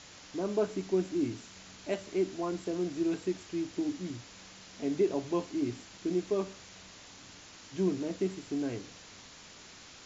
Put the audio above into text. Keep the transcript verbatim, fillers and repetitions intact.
Number sequence is S eight one seven zero six three two E and date of birth is twenty-first June nineteen sixty-nine.